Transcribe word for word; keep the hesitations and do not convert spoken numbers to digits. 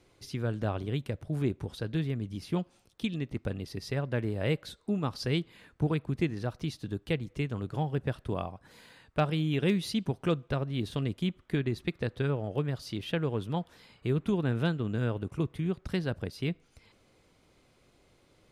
Festival d'art lyrique a prouvé pour sa deuxième édition qu'il n'était pas nécessaire d'aller à Aix ou Marseille pour écouter des artistes de qualité dans le grand répertoire. Paris réussi pour Claude Tardy et son équipe que les spectateurs ont remercié chaleureusement et autour d'un vin d'honneur de clôture très apprécié.